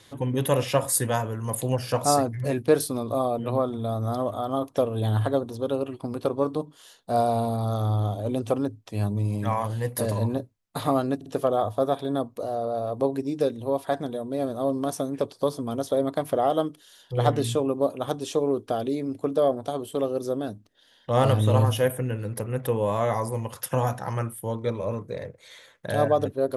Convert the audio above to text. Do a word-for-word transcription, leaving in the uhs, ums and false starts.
الكمبيوتر الشخصي بقى بالمفهوم الشخصي. اه البيرسونال، اه اللي هو ال- انا انا اكتر يعني حاجه بالنسبه لي غير الكمبيوتر برضو، آه الانترنت يعني. اه النت آه طبعا. النت آه، النت فل- فتح لنا ب- آه، ابواب جديده اللي هو في حياتنا اليوميه، من اول مثلا انت بتتواصل مع الناس في اي مكان في العالم، لحد مم. الشغل بقى، لحد الشغل والتعليم، كل ده بقى متاح بسهوله غير زمان. انا يعني بصراحة ف... شايف ان الانترنت هو اعظم اختراع اتعمل في وجه الارض يعني. اه بعد آه، الفياجرا